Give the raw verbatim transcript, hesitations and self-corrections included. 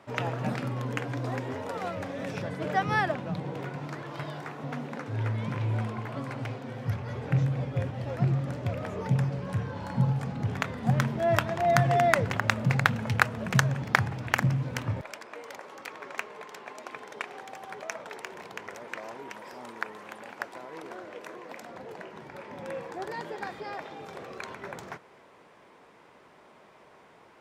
انت مالك؟ Gracias.